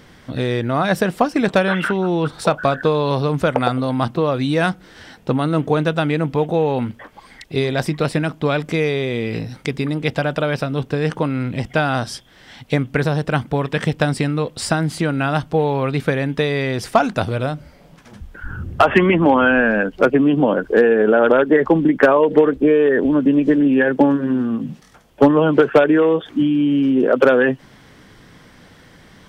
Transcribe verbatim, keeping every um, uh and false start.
Eh, no ha de ser fácil estar en sus zapatos, don Fernando, más todavía tomando en cuenta también un poco eh, la situación actual que, que tienen que estar atravesando ustedes con estas empresas de transportes que están siendo sancionadas por diferentes faltas, ¿verdad? Así mismo es, así mismo es. Eh, la verdad que es complicado porque uno tiene que lidiar con, con los empresarios y a través